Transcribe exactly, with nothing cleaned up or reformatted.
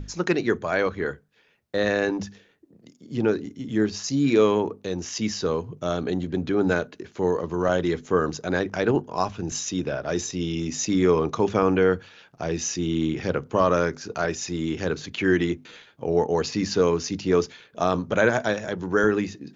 Just looking at your bio here, and you know, you're C E O and C I S O, um, and you've been doing that for a variety of firms. And I, I don't often see that. I see C E O and co-founder, I see head of products, I see head of security, or or C I S O, C T Os. Um, but I, I, I rarely